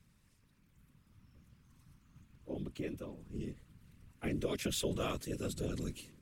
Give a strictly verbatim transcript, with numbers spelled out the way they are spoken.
Onbekend al, hier. Een Duitse soldaat, ja, dat is duidelijk.